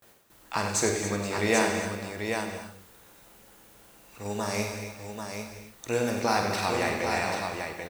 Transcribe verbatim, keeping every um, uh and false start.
อ่านหนังสือพิมพ์วันนี้หรือยังวันนี้หรือยังรู้ไหมรู้ไหมเรื่องนั้นกลายเป็นข่าวใหญ่ไปแล้วข่าวใหญ่ไป